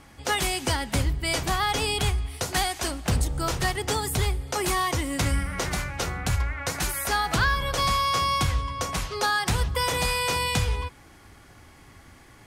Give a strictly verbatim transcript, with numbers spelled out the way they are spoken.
पड़ेगा दिल पे भारी रे, मैं तो तुझको कर दूं से ओ यार रे। सौ बार मैं मानूं तेरे